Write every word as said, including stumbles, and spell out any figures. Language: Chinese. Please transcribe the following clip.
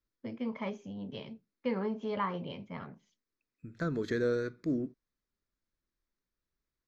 会更开心一点，更容易接纳一点这样子。嗯但我觉得不